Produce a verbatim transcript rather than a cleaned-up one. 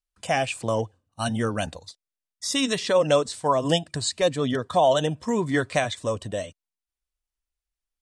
cash flow on your rentals. See the show notes for a link to schedule your call and improve your cash flow today.